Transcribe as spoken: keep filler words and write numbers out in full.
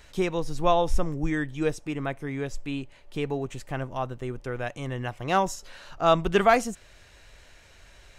cables as well, some weird U S B to micro U S B cable, which is kind of odd that they would throw that in and nothing else. Um, but the device is